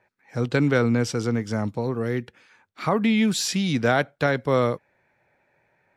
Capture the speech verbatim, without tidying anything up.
health and wellness as an example, right? How do you see that type of